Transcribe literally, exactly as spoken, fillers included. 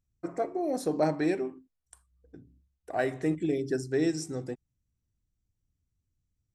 Tá bom, eu sou barbeiro. Aí tem cliente às vezes, não tem.